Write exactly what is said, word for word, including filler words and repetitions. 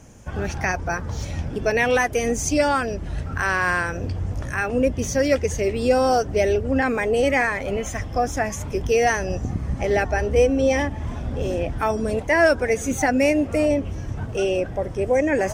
no escapa. Y poner la atención a, a un episodio que se vio de alguna manera en esas cosas que quedan en la pandemia, eh, aumentado precisamente eh, porque, bueno, la